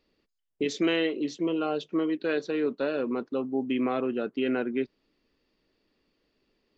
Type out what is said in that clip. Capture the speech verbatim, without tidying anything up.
इसमें इसमें लास्ट में भी तो ऐसा ही होता है, मतलब वो बीमार हो जाती है नरगिस।